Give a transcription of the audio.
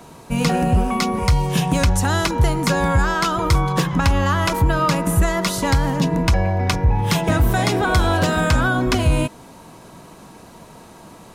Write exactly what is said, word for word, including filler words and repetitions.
You turn things around, my life no exception. Your favor all around me.